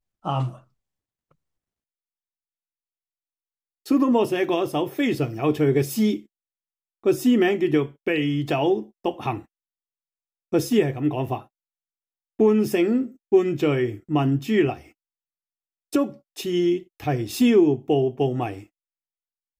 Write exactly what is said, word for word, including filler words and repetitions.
阿門。蘇東坡寫過一首非常有趣嘅詩，個詩名叫做《避酒獨行》。個詩係咁講法：半醒半醉問諸黎，竹刺啼燒步步迷。